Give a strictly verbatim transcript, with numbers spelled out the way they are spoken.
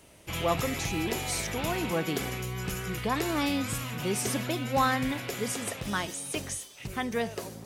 Welcome to Storyworthy. You guys, this is a big one. This is my six hundredth